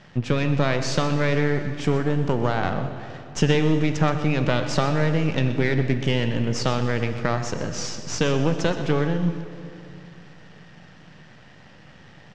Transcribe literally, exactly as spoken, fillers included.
I'm joined by songwriter Jordan Bilal. Today we'll be talking about songwriting and where to begin in the songwriting process. So what's up, Jordan?